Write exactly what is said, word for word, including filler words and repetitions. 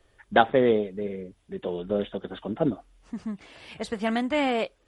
da fe de, de, de todo, de todo esto que estás contando. Especialmente